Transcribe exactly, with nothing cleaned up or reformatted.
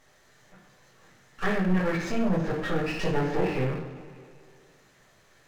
I have never seen this approach to this issue.